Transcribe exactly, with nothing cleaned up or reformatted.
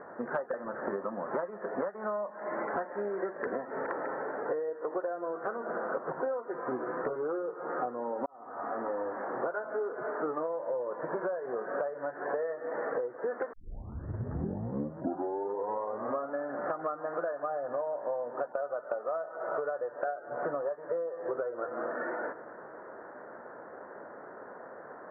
に書いてありますけれども、槍、槍の先ですね。えー、とこれあの特用石というあの、まあ、あのガラス質の石材を使いまして、えー、中石にまんねんさんまんねんぐらい前の方々が作られた石の槍でございます。